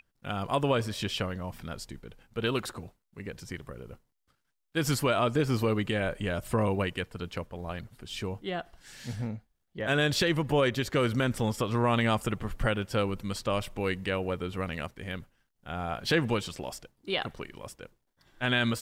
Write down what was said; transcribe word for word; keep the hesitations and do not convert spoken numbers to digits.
Um, otherwise, it's just showing off, and that's stupid. But it looks cool. We get to see the Predator. This is where uh, this is where we get yeah throwaway get to the chopper line for sure. Yep. Mm-hmm. Yeah. And then Shaver Boy just goes mental and starts running after the Predator with Mustache Boy Gale Weathers running after him. Uh, Shaver Boy's just lost it. Yeah. Completely lost it. And then